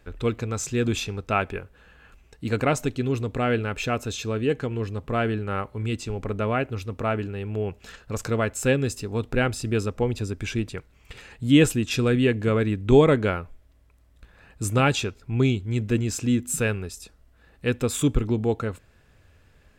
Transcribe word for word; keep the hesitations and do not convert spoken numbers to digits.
только на следующем этапе. И как раз-таки нужно правильно общаться с человеком, нужно правильно уметь ему продавать, нужно правильно ему раскрывать ценности. Вот прям себе запомните, запишите. Если человек говорит дорого, значит мы не донесли ценность. Это супер глубокая